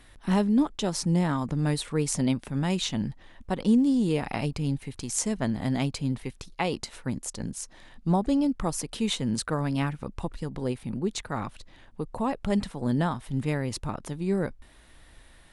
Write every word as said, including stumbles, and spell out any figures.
I have not just now the most recent information, but in the year eighteen fifty-seven and eighteen fifty-eight, for instance, mobbing and prosecutions growing out of a popular belief in witchcraft were quite plentiful enough in various parts of Europe.